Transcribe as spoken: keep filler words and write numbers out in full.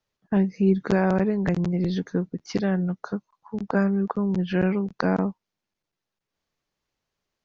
Hahirwa abarenganyirijwe gukiranuka, kuko ubwami bwo mu ijuru ari ubwabo.